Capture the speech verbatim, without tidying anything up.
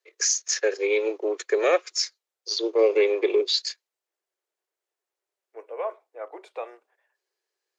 Extrem gut gemacht. Souverän gelöst. Wunderbar. Ja gut, dann